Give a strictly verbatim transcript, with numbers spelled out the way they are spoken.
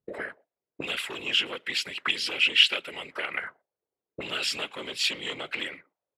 На фоне живописных пейзажей штата Монтана нас знакомят с семьей Маклин,